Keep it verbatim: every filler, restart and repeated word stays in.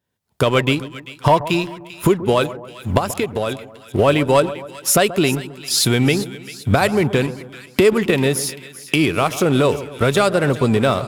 kabaddi, hockey, football, basketball, volleyball, cycling, swimming, badminton, table tennis ఈ రాష్ట్రంలో ప్రజాదరణ పొందిన